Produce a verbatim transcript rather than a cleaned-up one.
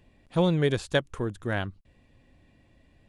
Helen made a step towards Graham.